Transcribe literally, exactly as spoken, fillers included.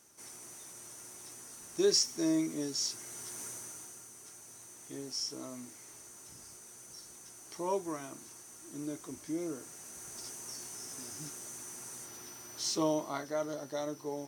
This thing is is um, programmed in the computer. Mm-hmm. So I gotta I gotta go